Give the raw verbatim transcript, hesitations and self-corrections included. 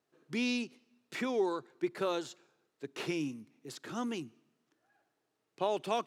Be pure because the King is coming. Paul talked